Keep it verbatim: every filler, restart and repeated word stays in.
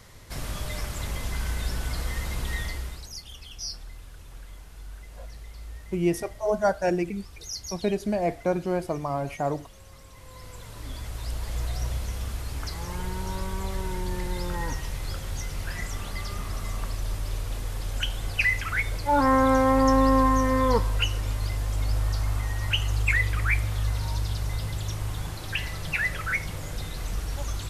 तो ये सब तो हो जाता है, लेकिन तो फिर इसमें एक्टर जो है सलमान शाहरुख।